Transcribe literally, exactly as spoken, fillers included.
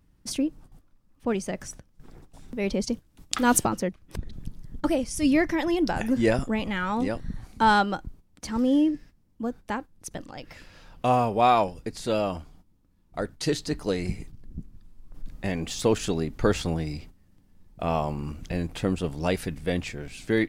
Street, forty-sixth. Very tasty. Not sponsored. Okay, so you're currently in Bug yeah. right now. Yep. Um, tell me what that's been like. Uh, wow. It's uh, artistically and socially, personally, um, and in terms of life adventures, very